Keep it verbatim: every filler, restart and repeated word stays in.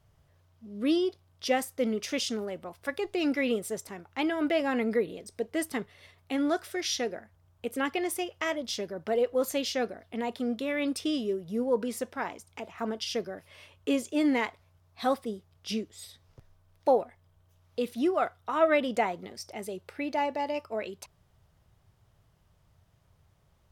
Read just the nutritional label. Forget the ingredients this time. I know I'm big on ingredients, but this time, and look for sugar. It's not going to say added sugar, but it will say sugar. And I can guarantee you, you will be surprised at how much sugar is in that healthy juice. Four, if you are already diagnosed as a pre-diabetic or a